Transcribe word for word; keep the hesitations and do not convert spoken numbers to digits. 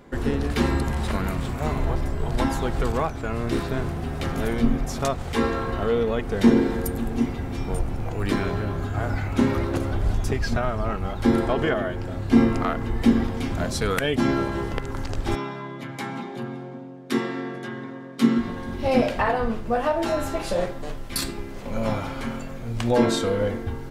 What's going on? Oh, what's like the rush? I don't understand. I mean, it's tough. I really liked her. Well, what are you gonna do? I, it takes time. I don't know. I'll be all right though. All right. All right. See you later. Thank you. Hey, Adam. What happened to this picture? Uh, long story.